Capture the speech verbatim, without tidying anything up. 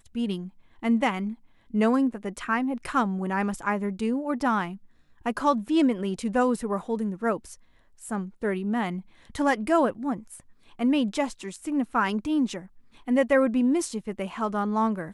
beating, and then, knowing that the time had come when I must either do or die, I called vehemently to those who were holding the ropes, some thirty men, to let go at once, and made gestures signifying danger, and that there would be mischief if they held on longer.